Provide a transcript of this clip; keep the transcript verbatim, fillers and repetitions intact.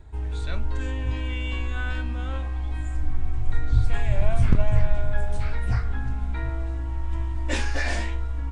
Something I must say out loud.